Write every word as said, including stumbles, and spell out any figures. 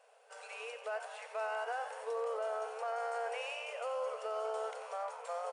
But she bought her full of money, oh Lord, mama,